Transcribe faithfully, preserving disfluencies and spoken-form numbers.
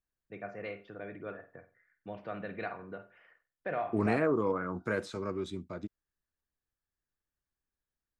dei caserecci, tra virgolette, molto underground. Però, Un sai, euro è un prezzo proprio simpatico.